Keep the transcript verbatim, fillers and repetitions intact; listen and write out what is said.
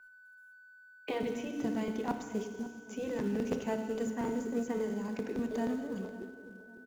Er bezieht dabei die Absichten, Ziele und Möglichkeiten des Feindes in seiner Lage beurteilen an.